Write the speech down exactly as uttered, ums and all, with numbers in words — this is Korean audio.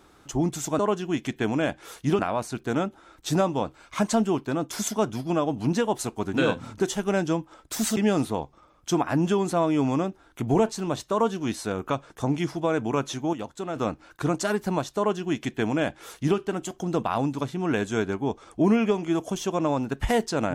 좋은 투수가 떨어지고 있기 때문에 이런 나왔을 때는 지난번 한참 좋을 때는 투수가 누구나고 문제가 없었거든요. 네. 근데 최근엔 좀 투수이면서 좀 안 좋은 상황이 오면은 몰아치는 맛이 떨어지고 있어요. 그러니까 경기 후반에 몰아치고 역전하던 그런 짜릿한 맛이 떨어지고 있기 때문에 이럴 때는 조금 더 마운드가 힘을 내줘야 되고 오늘 경기도 컷쇼가 나왔는데 패했잖아요.